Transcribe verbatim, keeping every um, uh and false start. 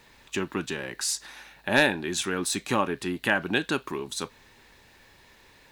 projects, and Israel Security Cabinet approves of